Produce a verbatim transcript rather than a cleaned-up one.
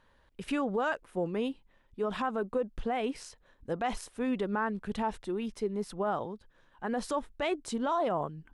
If you'll work for me, you'll have a good place, the best food a man could have to eat in this world, and a soft bed to lie on."